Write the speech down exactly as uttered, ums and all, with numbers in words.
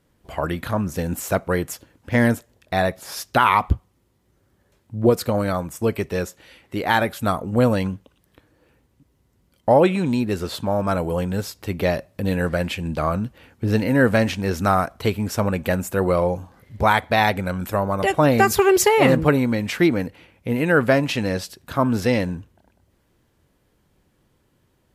Party comes in, separates parents, addicts, stop. What's going on? Let's look at this. The addict's not willing. All you need is a small amount of willingness to get an intervention done. Because an intervention is not taking someone against their will, black bagging them and throwing them on a that, plane. That's what I'm saying. And then putting them in treatment. An interventionist comes in